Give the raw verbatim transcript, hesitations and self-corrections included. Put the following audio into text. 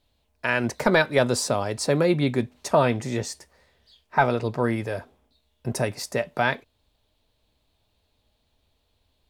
and come out the other side. So maybe a good time to just have a little breather and take a step back.